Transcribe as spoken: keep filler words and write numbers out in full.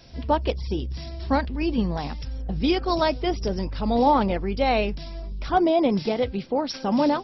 bucket seats, front reading lamps. A vehicle like this doesn't come along every day. Come in and get it before someone else